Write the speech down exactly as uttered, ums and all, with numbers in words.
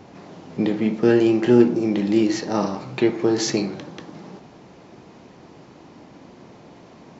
The People included in The list Are Kirpal Singh